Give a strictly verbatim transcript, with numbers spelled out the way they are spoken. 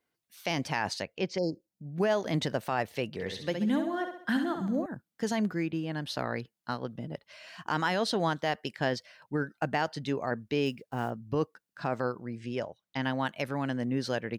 fantastic. It's a well into the five figures. But you know what? I want more because I'm greedy and I'm sorry. I'll admit it. Um, I also want that because we're about to do our big uh, book cover reveal. And I want everyone in the newsletter to